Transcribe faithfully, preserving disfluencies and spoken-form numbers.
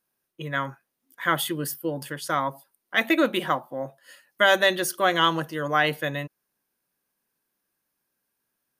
you know, how she was fooled herself. I think it would be helpful rather than just going on with your life and